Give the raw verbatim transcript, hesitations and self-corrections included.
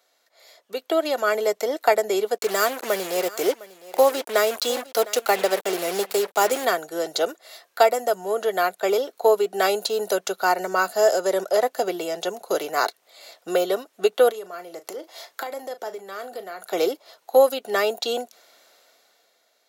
Victoria மாநிலத்தில் கடந்த இருபத்தி நான்கு மணி நேரத்தில் கோவிட் நைன்டீன் தொற்று கண்டவர்களின் எண்ணிக்கை பதினான்கு என்றும் கடந்த மூன்று நாட்களில் கோவிட் நைன்டீன் தொற்று காரணமாக எவரும் இறக்கவில்லை என்றும் கூறினார். மேலும் விக்டோரியா மாநிலத்தில் கடந்த பதினான்கு நாட்களில் கோவிட் நைன்டீன்